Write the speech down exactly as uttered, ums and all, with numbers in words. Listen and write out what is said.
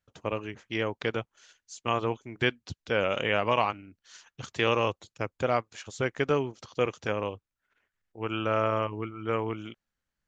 تفرغي فيها وكده. اسمها ذا ووكينج ديد. هي عبارة عن اختيارات، انت بتلعب بشخصية كده وبتختار اختيارات. وال وال وال